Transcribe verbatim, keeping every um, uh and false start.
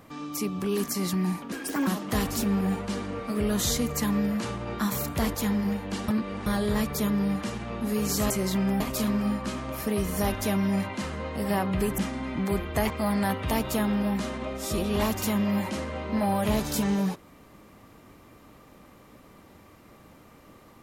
Τσιμπλίτσες μου, σταματάκι μου, γλωσσίτσα μου, αυτάκια μου, μαλάκια μου, βυζάτσες μου, μου, φρυδάκια μου, γαμπίτ, μπουτάκια, γονατάκια μου, χιλάκια μου, μωράκι μου.